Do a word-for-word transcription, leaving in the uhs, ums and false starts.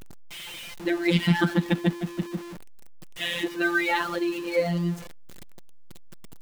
The reality, the reality is